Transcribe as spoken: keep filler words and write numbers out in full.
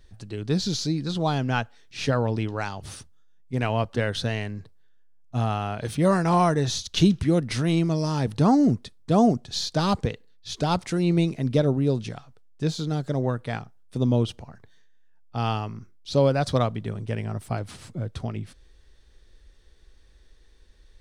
to do. This is see, this is why I'm not Sheryl Lee Ralph, you know, up there saying, uh, if you're an artist, keep your dream alive. Don't, don't stop it. Stop dreaming and get a real job. This is not going to work out for the most part. Um, so that's what I'll be doing, getting on a five twenty.